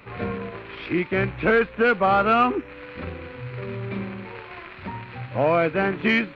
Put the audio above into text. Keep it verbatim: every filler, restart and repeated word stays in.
She can touch the bottom. Oh, then she's